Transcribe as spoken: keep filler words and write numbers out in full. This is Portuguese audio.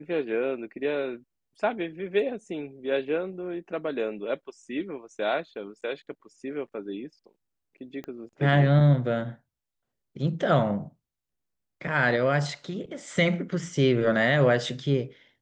viajando, queria, sabe, viver assim, viajando e trabalhando. É possível, você acha? Você acha que é possível fazer isso? Que dicas você tem? Caramba! Então, cara, eu acho que é sempre possível, né? Eu acho que